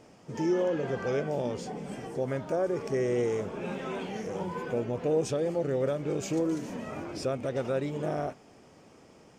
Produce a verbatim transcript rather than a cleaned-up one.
Lo que podemos comentar es que, como todos sabemos, Río Grande do Sul, Santa Catarina